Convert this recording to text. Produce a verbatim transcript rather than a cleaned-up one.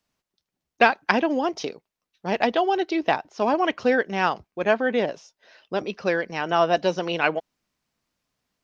That I don't want to, right? I don't wanna do that, so I wanna clear it now, whatever it is. Let me clear it now. Now that doesn't mean I won't